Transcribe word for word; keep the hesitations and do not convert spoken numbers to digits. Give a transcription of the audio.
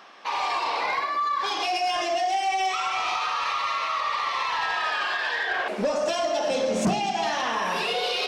Gostando da feiticeira? Sim!